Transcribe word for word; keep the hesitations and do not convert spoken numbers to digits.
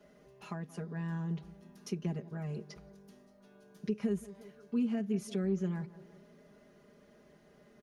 parts around to get it right. Because we have these stories in our